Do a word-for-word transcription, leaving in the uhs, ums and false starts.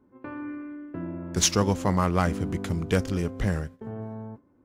The struggle for my life had become deathly apparent